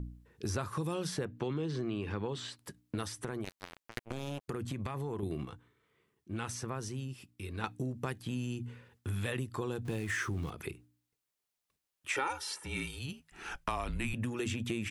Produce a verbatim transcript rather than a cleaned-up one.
Zachoval se pomezný hvozd na straně proti Bavorům, na svazích i na úpatí velikolepé Šumavy. Část její a nejdůležitější